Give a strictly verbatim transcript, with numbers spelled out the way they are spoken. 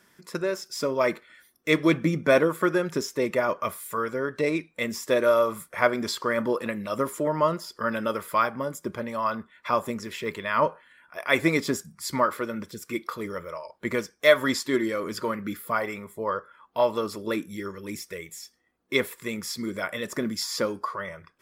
to this. So like it would be better for them to stake out a further date instead of having to scramble in another four months or in another five months, depending on how things have shaken out. I think it's just smart for them to just get clear of it all, because every studio is going to be fighting for all those late year release dates if things smooth out, and it's going to be so crammed.